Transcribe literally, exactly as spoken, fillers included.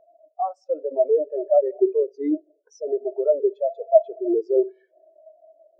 astfel de momente în care cu toții să ne bucurăm de ceea ce face Dumnezeu